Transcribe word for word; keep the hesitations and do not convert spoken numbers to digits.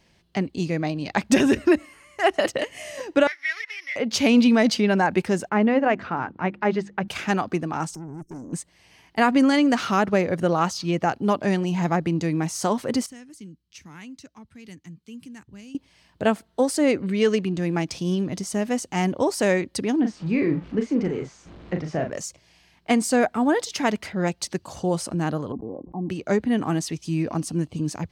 an egomaniac, doesn't it? But I've really been changing my tune on that because I know that I can't. I, I just, I cannot be the master of things. And I've been learning the hard way over the last year that not only have I been doing myself a disservice in trying to operate and, and think in that way, but I've also really been doing my team a disservice and also, to be honest, you listening to this a disservice. And so I wanted to try to correct the course on that a little bit and be open and honest with you on some of the things I